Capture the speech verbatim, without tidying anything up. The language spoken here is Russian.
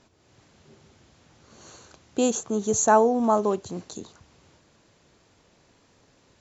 песня есаул молоденький